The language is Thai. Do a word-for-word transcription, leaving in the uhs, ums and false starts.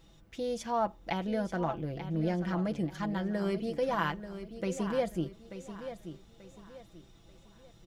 พี่ชอบแอดเรื่องตลอดเลยหนูยังทำไม่ถึงขั้นนั้นเลยพี่ก็อย่าไปซีเรียสสิ